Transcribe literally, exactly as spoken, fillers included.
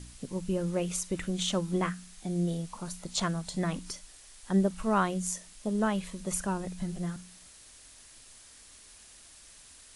It will be a race between Chauvelin and me across the Channel tonight, and the prize, the life of the Scarlet Pimpernel.